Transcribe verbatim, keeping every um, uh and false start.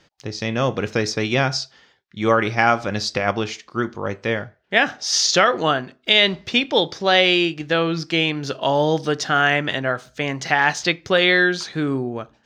They say no, but if they say yes, you already have an established group right there. Yeah, start one. And people play those games all the time and are fantastic players who